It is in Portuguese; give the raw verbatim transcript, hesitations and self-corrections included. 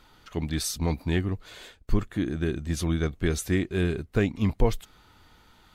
como disse Montenegro, porque, diz o líder do P S D, tem impostos